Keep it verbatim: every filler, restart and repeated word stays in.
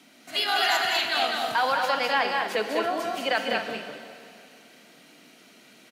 Aborto legal, seguro y gratuito.